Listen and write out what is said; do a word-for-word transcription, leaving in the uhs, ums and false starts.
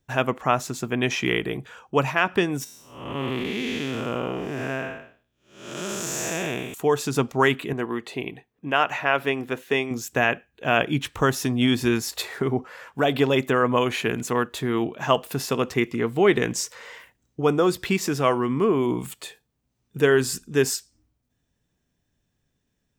have a process of initiating. What happens forces a break in the routine. Not having the things that uh, each person uses to regulate their emotions or to help facilitate the avoidance. When those pieces are removed, there's this